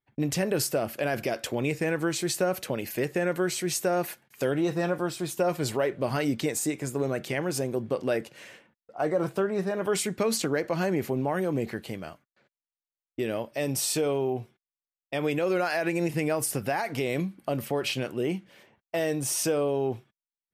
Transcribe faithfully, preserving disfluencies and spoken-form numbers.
Nintendo stuff. And I've got twentieth anniversary stuff, twenty-fifth anniversary stuff, thirtieth anniversary stuff is right behind. You can't see it because of the way my camera's angled, but like I got a thirtieth anniversary poster right behind me of when Mario Maker came out, you know? And so, and we know they're not adding anything else to that game, unfortunately. And so